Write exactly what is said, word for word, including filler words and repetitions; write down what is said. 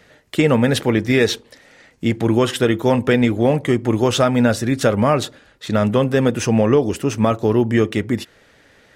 Και οι Ηνωμένες Πολιτείες. Η Υπουργός Εξωτερικών Πένι Γουόνγκ και ο Υπουργός Άμυνας Ρίτσαρντ Μάρλς συναντώνται με τους ομολόγους τους Μάρκο Ρούμπιο και Πιτ